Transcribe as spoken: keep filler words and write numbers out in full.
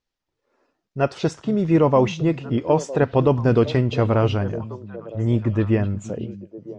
"Nad wszystkimi wirował śnieg i ostre, podobne do cięcia wrażenie: nigdy więcej."